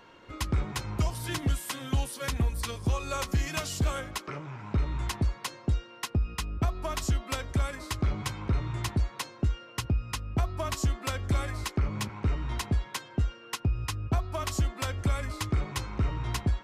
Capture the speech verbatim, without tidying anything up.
Doch sie müssen los, wenn unsere Roller wieder schreien. Apache bleibt gleich. Apache bleibt gleich. Apache bleibt gleich.